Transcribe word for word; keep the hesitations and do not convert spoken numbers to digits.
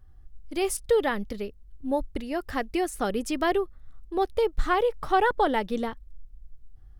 ରେଷ୍ଟୁରାଣ୍ଟରେ ମୋ' ପ୍ରିୟ ଖାଦ୍ୟ ସରିଯିବାରୁ ମୋତେ ଭାରି ଖରାପ ଲାଗିଲା।